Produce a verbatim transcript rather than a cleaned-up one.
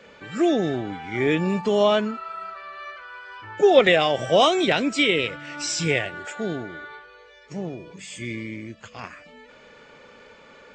入云端，过了黄杨界，险处不须看。